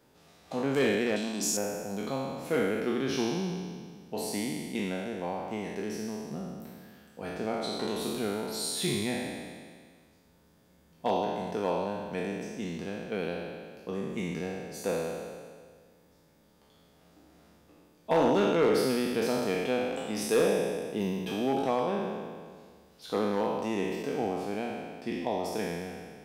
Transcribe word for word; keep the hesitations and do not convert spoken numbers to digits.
Når du velger gjennom disse, om du kan følge progresjonen og si innvendig hva heter disse notene, og etter hvert så skal du også prøve å synge alle intervallene med ditt indre øre og din indre stemme. Alle øvelsene vi presenterte i sted, innen to oktaver, skal vi nå direkte overføre til alle strengene